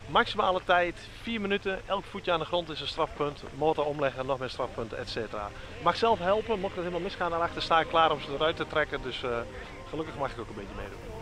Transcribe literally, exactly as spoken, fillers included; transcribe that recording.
Maximale tijd vier minuten, elk voetje aan de grond is een strafpunt, motor omleggen, nog meer strafpunten, et cetera. Mag zelf helpen, mocht het helemaal misgaan daarachter sta ik klaar om ze eruit te trekken, dus uh, gelukkig mag ik ook een beetje meedoen.